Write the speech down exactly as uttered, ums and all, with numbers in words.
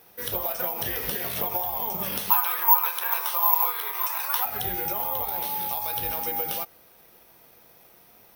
So I don't get killed, come on. I know you wanna sing that song with me. Gotta get it on. I'ma get on me, but